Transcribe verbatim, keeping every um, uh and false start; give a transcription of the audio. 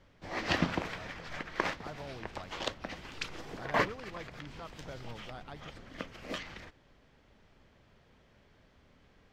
I've always liked it. And I really like these, not the bedrooms. I, I just...